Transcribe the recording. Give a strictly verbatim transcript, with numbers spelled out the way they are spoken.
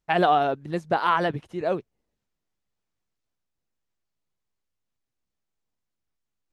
اعلى بنسبه اعلى بكتير قوي.